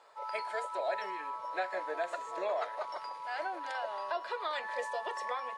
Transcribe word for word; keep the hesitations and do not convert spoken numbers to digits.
Hey, Crystal, I didn't mean to knock on Vanessa's door. I don't know. Oh, come on, Crystal. What's wrong with